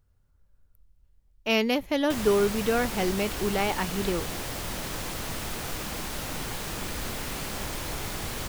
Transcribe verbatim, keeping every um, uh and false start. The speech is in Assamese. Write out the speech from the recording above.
এন এফ এলত দৌৰবিদৰ হেলমেট ওলাই আহিলেও